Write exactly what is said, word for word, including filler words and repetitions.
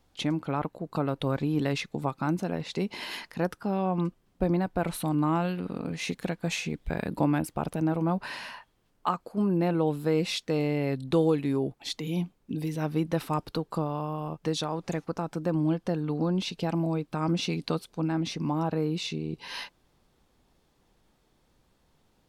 asociem clar cu călătoriile și cu vacanțele, știi? Cred că pe mine personal și cred că și pe Gomez, partenerul meu, acum ne lovește doliu, știi? Vis-a-vis de faptul că deja au trecut atât de multe luni și chiar mă uitam și tot spuneam și Marei și